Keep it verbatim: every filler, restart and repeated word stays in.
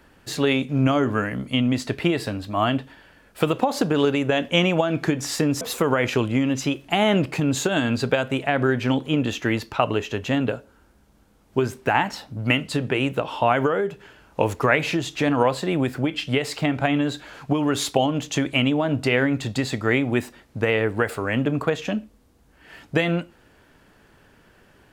Obviously, no room in Mister Pearson's mind for the possibility that anyone could sense for racial unity and concerns about the Aboriginal industry's published agenda. Was that meant to be the high road of gracious generosity with which Yes campaigners will respond to anyone daring to disagree with their referendum question? Then